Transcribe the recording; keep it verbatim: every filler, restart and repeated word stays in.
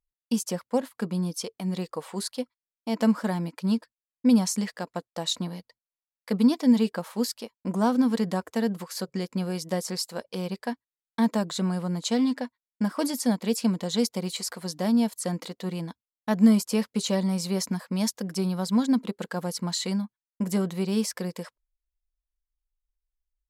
И с тех пор в кабинете Энрико Фуски, этом храме книг, меня слегка подташнивает. Кабинет Энрико Фуски, главного редактора двухсотлетнего издательства «Эрика», а также моего начальника, находится на третьем этаже исторического здания в центре Турина. Одно из тех печально известных мест, где невозможно припарковать машину, где у дверей, скрытых